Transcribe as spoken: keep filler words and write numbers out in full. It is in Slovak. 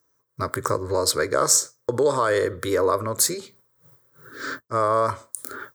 napríklad v Las Vegas. Obloha je biela v noci.